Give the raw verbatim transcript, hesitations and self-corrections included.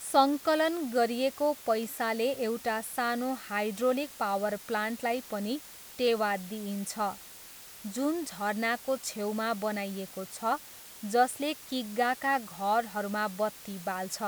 सङ्कलन गरिएको पैसाले एउटा सानो हाइड्रोलिक पावर प्लान्टलाई पनि टेवा दिइन्छ, जुन झरनाको छेउमा बनाइएको छ, जसले किग्गाका घरहरूमा बत्ती बाल्छ।